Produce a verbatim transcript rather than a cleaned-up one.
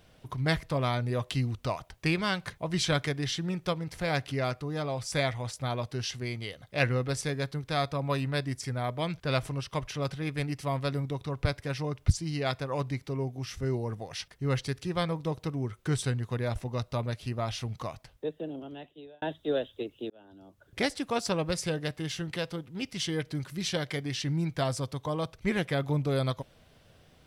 megtalálni a kiutat. Témánk a viselkedési minta, mint felkiáltó jel a szerhasználat ösvényén. Erről beszélgetünk tehát a mai medicinában. Telefonos kapcsolat révén itt van velünk dr. Petke Zsolt, pszichiáter, addiktológus főorvos. Jó estét kívánok, doktor úr! Köszönjük, hogy elfogadta a meghívásunkat. Köszönöm a meghívást, jó estét kívánok! Kezdjük azzal a beszélgetésünket, hogy mit is értünk viselkedési mintázatok alatt, mire kell gondoljanak a